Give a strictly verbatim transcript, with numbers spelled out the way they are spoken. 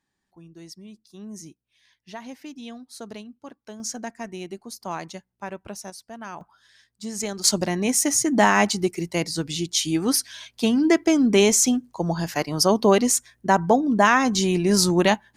em dois mil e quinze já referiam sobre a importância da cadeia de custódia para o processo penal, dizendo sobre a necessidade de critérios objetivos que independessem, como referem os autores, da bondade e lisura